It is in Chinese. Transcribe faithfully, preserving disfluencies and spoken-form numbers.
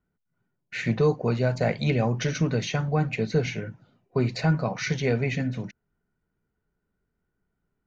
许多国家在医疗支出的相关决策时会参考世界卫生组织。